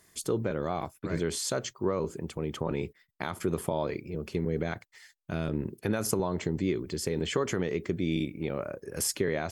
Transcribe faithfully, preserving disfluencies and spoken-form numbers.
still better off because right. there's such growth in twenty twenty after the fall, you know, came way back. Um, and that's the long-term view. To say in the short term, it, it could be, you know, a, a scary aspect